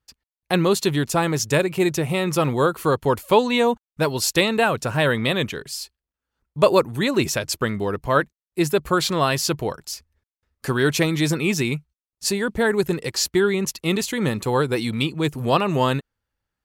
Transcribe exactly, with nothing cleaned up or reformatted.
And most of your time is dedicated to hands-on work for a portfolio that will stand out to hiring managers. But what really sets Springboard apart is the personalized support. Career change isn't easy, so you're paired with an experienced industry mentor that you meet with one-on-one